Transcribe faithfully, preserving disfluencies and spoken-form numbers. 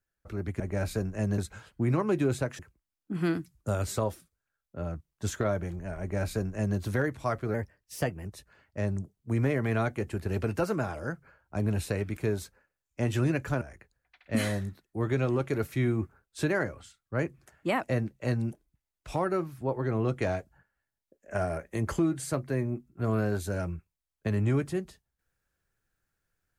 because I guess, and, and as we normally do a section, mm-hmm. uh, self uh, describing, uh, I guess, and, and it's a very popular segment, and we may or may not get to it today, but it doesn't matter, I'm going to say, because Angelina kind of, and we're going to look at a few scenarios, right? Yeah. And and part of what we're going to look at uh, includes something known as um, an annuitant,